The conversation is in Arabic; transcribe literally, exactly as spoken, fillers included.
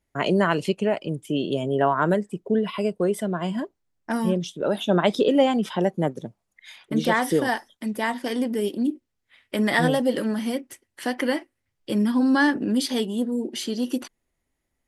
مع ان على فكرة انت يعني لو عملتي كل حاجة كويسة معاها، هي اه. مش تبقى وحشة معاكي الا يعني في حالات نادرة. دي انت شخصيات. عارفة انت عارفة ايه اللي بيضايقني؟ ان مم. اغلب الامهات فاكرة ان هما مش هيجيبوا شريكة